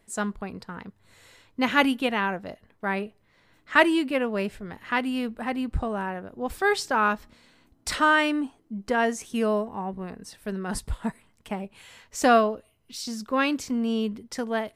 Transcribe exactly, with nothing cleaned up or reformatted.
at some point in time. Now, how do you get out of it, right? How do you get away from it? How do you, how do you pull out of it? Well, first off, time does heal all wounds for the most part. Okay. So she's going to need to let